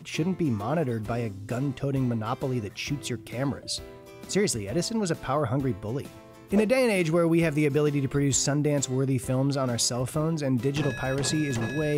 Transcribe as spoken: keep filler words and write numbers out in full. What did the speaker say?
shouldn't be monitored by a gun-toting monopoly that shoots your cameras. Seriously, Edison was a power-hungry bully. In a day and age where we have the ability to produce Sundance-worthy films on our cell phones and digital piracy is way